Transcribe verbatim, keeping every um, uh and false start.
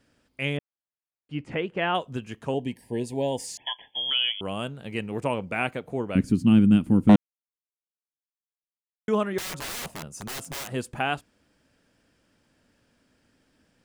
And you take out the Jacoby Criswell run. Again, we're talking backup quarterback, so it's not even that far-fetched. two hundred yards of offense, and that's not his pass.